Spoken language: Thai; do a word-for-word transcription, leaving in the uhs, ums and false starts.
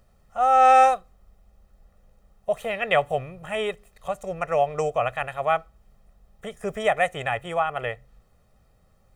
เออโอเคงั้นเดี๋ยวผมให้คอสตูมมาลองดูก่อนแล้วกันนะครับว่าพี่คือพี่อยากได้สีไหนพี่ว่ามาเลย